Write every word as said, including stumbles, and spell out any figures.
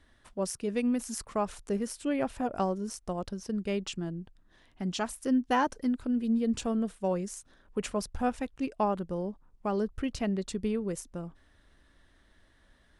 was giving Missus Croft the history of her eldest daughter's engagement, and just in that inconvenient tone of voice, which was perfectly audible, while it pretended to be a whisper.